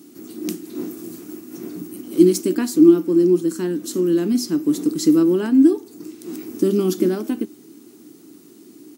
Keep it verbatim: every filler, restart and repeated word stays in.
En este caso no la podemos dejar sobre la mesa puesto que se va volando, entonces no nos queda otra que